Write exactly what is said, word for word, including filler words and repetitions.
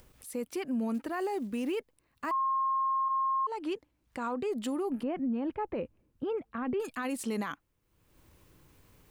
ᱥᱮᱪᱮᱫ ᱢᱚᱱᱛᱨᱟᱞᱚᱭ ᱵᱤᱨᱤᱫ ᱟᱨ ᱞᱟᱹᱜᱤᱫ ᱠᱟᱹᱣᱰᱤ ᱡᱩᱲᱩ ᱜᱮᱫ ᱧᱮᱞ ᱠᱟᱛᱮ ᱤᱧ ᱟᱹᱰᱤᱧ ᱟᱹᱲᱤᱥ ᱞᱮᱱᱟ ᱾